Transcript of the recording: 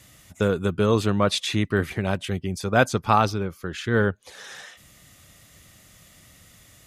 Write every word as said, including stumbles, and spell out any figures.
The the bills are much cheaper if you're not drinking. So that's a positive for sure.